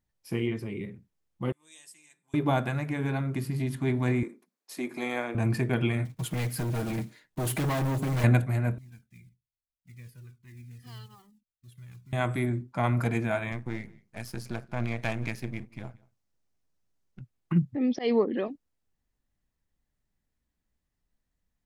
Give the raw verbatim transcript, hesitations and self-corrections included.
सही है सही है। बट वही ऐसी वही बात है ना कि अगर हम किसी चीज़ को एक बारी सीख लें या ढंग से कर लें, उसमें एक्सेल कर लें, तो उसके बाद वो फिर मेहनत मेहनत नहीं लगती। एक ऐसा लगता है कि जैसे हाँ हम हाँ। उसमें अपने आप ही काम करे जा रहे हैं, कोई ऐसे लगता नहीं है टाइम कैसे बीत गया। तुम सही बोल रहे हो।